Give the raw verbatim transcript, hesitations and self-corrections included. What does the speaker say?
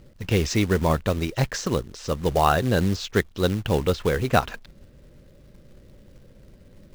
Casey remarked on the excellence of the wine, and Strickland told us where he got it.